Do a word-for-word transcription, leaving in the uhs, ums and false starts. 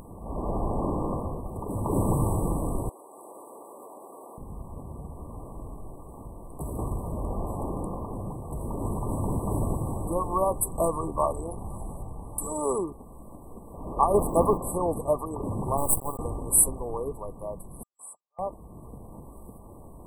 Get wrecked, everybody. Dude! I've never killed every last one of them in a single wave like that. What?